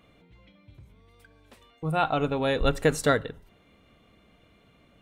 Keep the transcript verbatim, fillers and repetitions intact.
With that out of the way, let's get started.